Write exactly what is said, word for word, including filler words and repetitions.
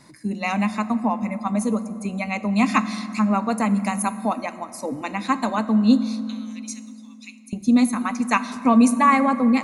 คืนแล้วนะคะต้องขออภัยในความไม่สะดวกจริงๆยังไงตรงเนี้ยค่ะทางเราก็จะมีการซัพพอร์ตอย่างเหมาะสมนะคะแต่ว่าตรงนี้ดิฉันต้องขออภัยจริงๆที่ไม่สามารถที่จะ promise ได้ว่าตรงเนี้ย